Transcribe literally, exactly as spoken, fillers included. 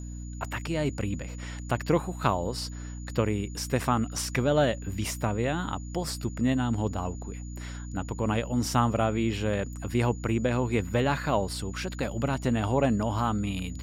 A taký aj príbeh. Tak trochu chaos, ktorý Stefan skvele vystavia a postupne nám ho dávkuje. Napokon aj on sám vraví, že v jeho príbehoch je veľa chaosu, všetko je obrátené hore nohami,